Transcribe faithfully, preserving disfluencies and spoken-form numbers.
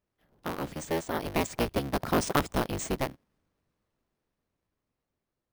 Officers are investigating the cause of the incident.